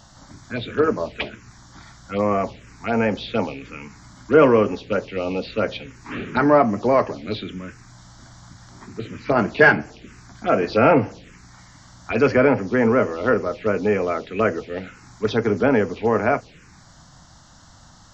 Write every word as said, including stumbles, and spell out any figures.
Yes, I heard about that. Oh, uh, my name's Simmons. I'm railroad inspector on this section. I'm Rob McLaughlin. This is my... This is my son, Ken. Howdy, son. I just got in from Green River. I heard about Fred Neal, our telegrapher. Wish I could have been here before it happened.